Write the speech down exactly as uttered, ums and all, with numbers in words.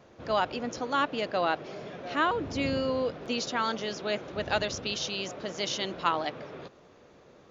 go up, even tilapia go up. How do these challenges with, with other species position pollock?